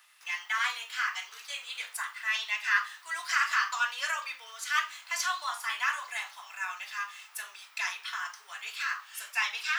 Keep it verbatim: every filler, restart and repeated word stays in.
งั้นได้เลยค่ะงั้นมื้อเย็นนี้เดี๋ยวจัดให้นะคะคุณลูกค้าค่ะตอนนี้เรามีโปรโมชั่นถ้าเช่ามอเตอร์ไซค์หน้าโรงแรมของเรานะคะจะมีไกด์พาทัวร์ด้วยค่ะสนใจไหมคะ